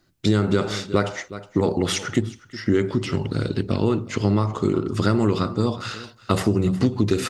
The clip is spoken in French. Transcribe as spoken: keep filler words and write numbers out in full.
Bien, bien. Là, tu- lor- lorsque tu, tu écoutes genre, la- les paroles, tu remarques que vraiment le rappeur a fourni beaucoup d'efforts